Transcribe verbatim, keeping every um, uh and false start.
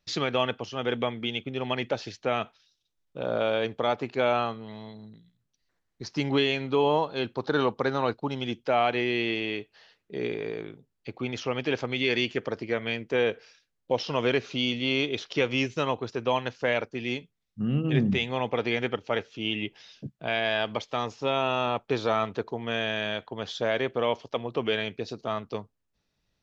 Tantissime donne possono avere bambini, quindi l'umanità si sta eh, in pratica mh, estinguendo e il potere lo prendono alcuni militari e, e quindi solamente le famiglie ricche praticamente possono avere figli e schiavizzano queste donne fertili e le Mm. tengono praticamente per fare figli. È abbastanza pesante come, come serie, però fatta molto bene, mi piace tanto.